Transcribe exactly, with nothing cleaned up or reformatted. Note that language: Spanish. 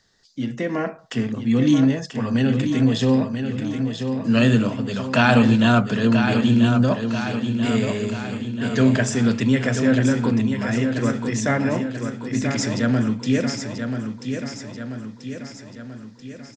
Y el tema que los violines, por lo menos el que tengo yo, por lo menos el que tengo yo, no es de los de los caros ni nada, pero es un violín lindo. Eh, lo tengo que hacer, lo tenía que hacer arreglar con un maestro artesano, viste que se llama luthier, se llama luthier, se llama luthier, se llama luthier.